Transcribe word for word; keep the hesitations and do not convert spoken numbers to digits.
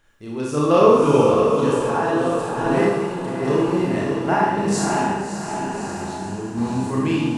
It was a low door, just high enough to let me go in and light inside. There's no room for me.